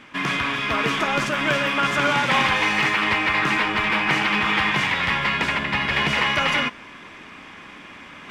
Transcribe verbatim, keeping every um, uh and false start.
But it doesn't really matter at all.